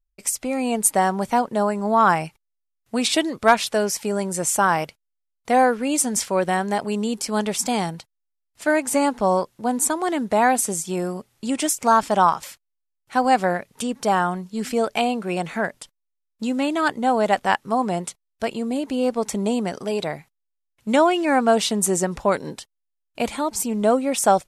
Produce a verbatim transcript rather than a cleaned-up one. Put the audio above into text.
experience them without knowing why. We shouldn't brush those feelings aside. There are reasons for them that we need to understand. For example, when someone embarrasses you, you just laugh it off. However, deep down, you feel angry and hurt. You may not know it at that moment, but you may be able to name it later. Knowing your emotions is important. It helps you know yourself